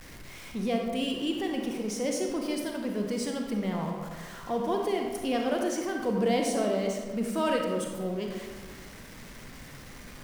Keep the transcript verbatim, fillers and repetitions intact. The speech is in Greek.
Γιατί ήταν και χρυσές εποχές των επιδοτήσεων από την ΕΟΚ. Οπότε οι αγρότες είχαν κομπρέσορες before it was cool.